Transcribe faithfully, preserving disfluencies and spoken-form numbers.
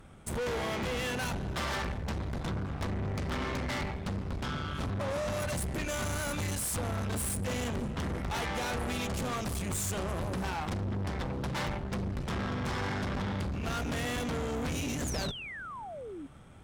For a minute. Oh, there's been a misunderstanding. I got really confused somehow. My memories got